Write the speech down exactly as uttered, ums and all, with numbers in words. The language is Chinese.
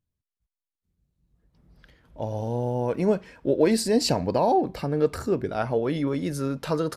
哦，因为我我一时间想不到他那个特别的爱好，我以为一直他这个